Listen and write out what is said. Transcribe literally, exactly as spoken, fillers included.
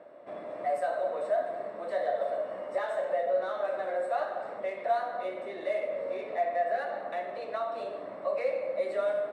ऐसा आपको क्वेश्चन पूछा जाता था, जा सकता है। तो नाम रखना बेटा उसका टेट्राएथिलेट, it act as a anti knocking, okay agent.